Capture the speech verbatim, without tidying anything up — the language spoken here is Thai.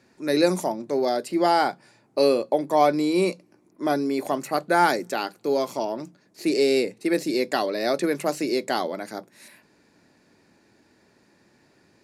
ในเรื่องของตัวที่ว่าเออองค์กรนี้มันมีความ trust ได้จากตัวของ ซี เอ ที่เป็น ซี เอ เก่าแล้วที่เป็น trust ซี เอ เก่านะครับ